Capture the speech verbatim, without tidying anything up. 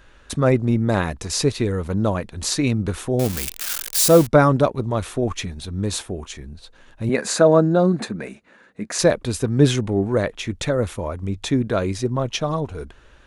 It made me mad to sit here of a night and see him before me, so bound up with my fortunes and misfortunes, and yet so unknown to me, except as the miserable wretch who terrified me two days in my childhood.